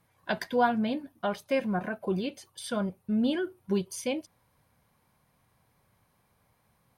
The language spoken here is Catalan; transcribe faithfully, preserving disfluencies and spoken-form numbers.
Actualment els termes recollits són mil vuit-cents.